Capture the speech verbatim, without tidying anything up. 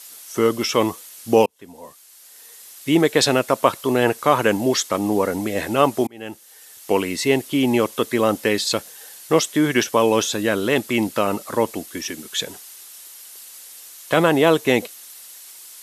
Ferguson, Baltimore. Viime kesänä tapahtuneen kahden mustan nuoren miehen ampuminen poliisien kiinniottotilanteissa nosti Yhdysvalloissa jälleen pintaan rotukysymyksen. Tämän jälkeen